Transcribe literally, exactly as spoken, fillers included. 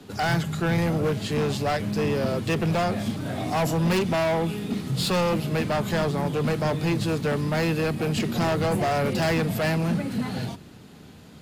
Ice cream, which is like the uh, Dippin' Dots. Offer meatball subs, meatball calzones. They're meatball pizzas. They're made up in Chicago by an Italian family.